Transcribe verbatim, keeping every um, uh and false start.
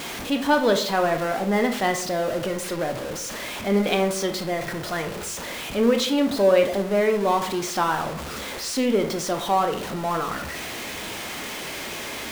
He published, however, a manifesto against the rebels and an answer to their complaints, in which he employed a very lofty style, suited to so haughty a monarch.